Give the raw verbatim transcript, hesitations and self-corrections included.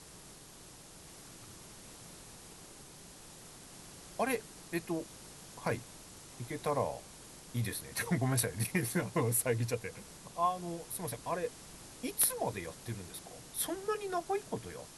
あれ、えっと、はい。いけたらいいですね。ごめんなさい。遮っちゃって。あの、すいません。あれ、いつまでやってるんですか？そんなに長いことやっ